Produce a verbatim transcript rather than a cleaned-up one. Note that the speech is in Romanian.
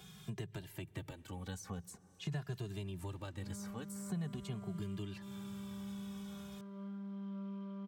De perfecte pentru un răsfăț. Și dacă tot veni vorba de răsfăț, să ne ducem cu gândul